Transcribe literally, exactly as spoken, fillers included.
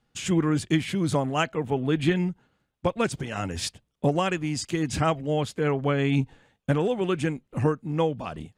shooters' issues on lack of religion. But let's be honest. A lot of these kids have lost their way, and a little religion hurt nobody.